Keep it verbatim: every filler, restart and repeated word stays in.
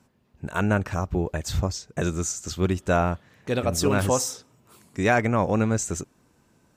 einen anderen Capo als Voss. Also das, das würde ich da... Generation so Voss. Ja, genau, ohne Mist. Das